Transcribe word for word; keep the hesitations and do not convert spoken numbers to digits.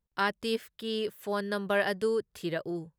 ꯑꯥꯇꯤꯐꯀꯤ phone number ꯑꯗꯨ ꯊꯤꯔꯛꯎ꯫